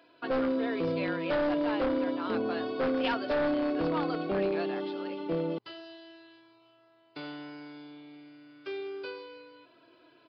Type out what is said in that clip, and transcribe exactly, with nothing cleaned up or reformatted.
They're very scary, and sometimes they're not, but let's see how this one is. This one looks pretty good, actually.